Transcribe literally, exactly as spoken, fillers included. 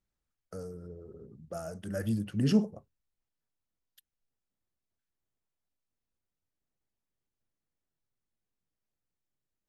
euh, bah, de la vie de tous les jours, quoi.